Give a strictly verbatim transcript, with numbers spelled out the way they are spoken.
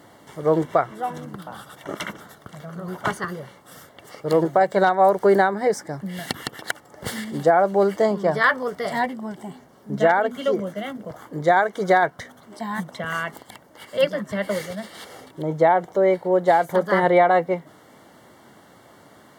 रोंगपा रोंगपा रोंगपा सागर रोंगपा के अलावा और कोई नाम है इसका? जाड़ बोलते हैं क्या? जाड़ बोलते हैं, जाड़ बोलते हैं। जाड़ की लोग बोलते हैं हमको। जाड़ की जाट? जाट जाट एक तो जाट होते हैं ना। नहीं, जाट तो एक वो जाट होते हैं हरियाणा के।